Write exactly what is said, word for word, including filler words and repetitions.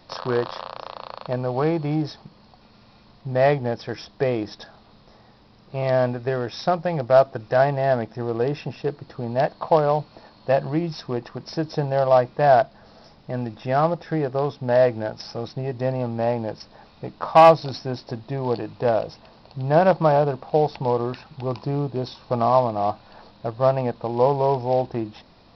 switch, and the way these magnets are spaced. And there is something about the dynamic, the relationship between that coil, that reed switch, which sits in there like that, and the geometry of those magnets, those neodymium magnets, that causes this to do what it does. None of my other pulse motors will do this phenomena of running at the low, low voltage